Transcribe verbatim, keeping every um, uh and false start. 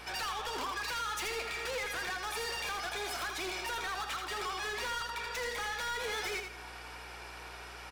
赵总统的杀气，也是两个字，闹得鼻子寒气。这秒我唐九龙之家，只在那夜里。